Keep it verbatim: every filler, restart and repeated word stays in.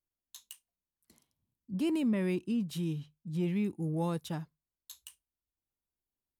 Gịnị mere i ji yiri uwe ọcha?